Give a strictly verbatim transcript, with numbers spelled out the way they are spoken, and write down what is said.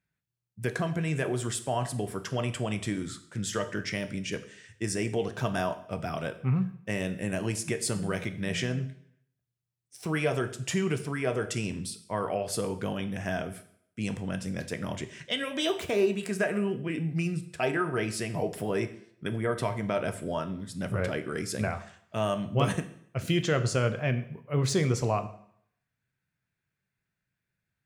the company that was responsible for twenty twenty-two's Constructor Championship is able to come out about it mm-hmm. and, and at least get some recognition. Three other, two to three other teams are also going to have be implementing that technology, and it'll be okay because that means tighter racing. Hopefully, that we are talking about F one. It's never right. tight racing. No, um, One, but a future episode, and we're seeing this a lot.